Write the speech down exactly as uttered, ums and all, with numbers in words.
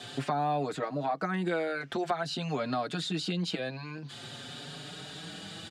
突发，我是阮慕骅。刚刚一个突发新闻哦，就是先前